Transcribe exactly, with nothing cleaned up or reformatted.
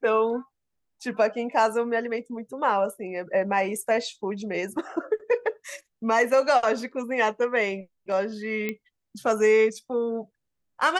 Então, tipo, aqui em casa eu me alimento muito mal, assim, é, é mais fast food mesmo. Mas eu gosto de cozinhar também. Gosto de, de fazer, tipo... A